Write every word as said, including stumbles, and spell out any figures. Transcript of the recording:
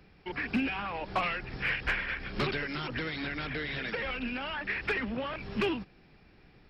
now, Art. But they're not doing, they're not doing anything. They are not. They want the...